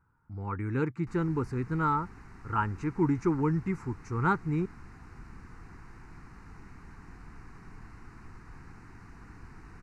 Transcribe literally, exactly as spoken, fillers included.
Modular kitchen बसयतना रांदचे कुडीच्यो वण्टी फुटच्यो नात न्ही?